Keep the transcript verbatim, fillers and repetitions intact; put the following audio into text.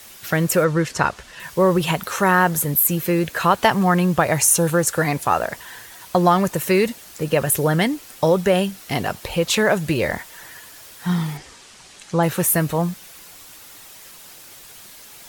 friend to a rooftop where we had crabs and seafood caught that morning by our server's grandfather. Along with the food, they gave us lemon, Old Bay, and a pitcher of beer. Life was simple.